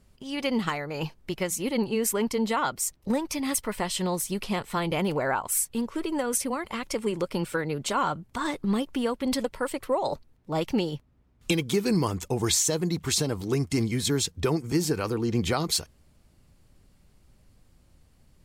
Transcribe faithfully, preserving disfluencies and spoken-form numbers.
You didn't hire me because you didn't use LinkedIn Jobs. LinkedIn has professionals you can't find anywhere else, including those who aren't actively looking for a new job, but might be open to the perfect role, like me. In a given month, over seventy percent of LinkedIn users don't visit other leading job sites.